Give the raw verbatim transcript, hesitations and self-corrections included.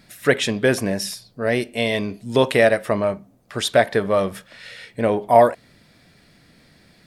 friction business, right? And look at it from a perspective of, you know, our